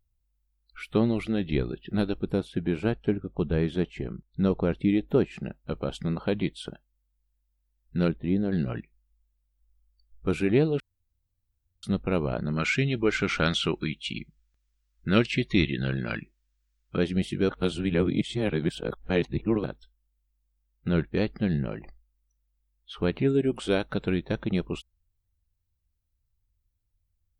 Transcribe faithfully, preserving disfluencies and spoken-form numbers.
Что нужно делать? Надо пытаться бежать, только куда и зачем. Но в квартире точно опасно находиться. ноль три ноль ноль. Пожалела, что на права, на машине больше шансов уйти. ноль четыре ноль ноль. Возьми себя позволяв и сервисах, парень юрлат. ноль пять ноль ноль. Схватила рюкзак, который так и не опустил.